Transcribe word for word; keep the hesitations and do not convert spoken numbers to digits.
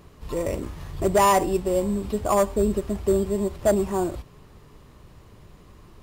and my dad even, just all saying different things, and it's funny how